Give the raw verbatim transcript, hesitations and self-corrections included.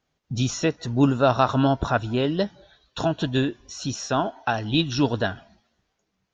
dix-sept boulevard Armand Praviel, trente-deux, six cents à L'Isle-Jourdain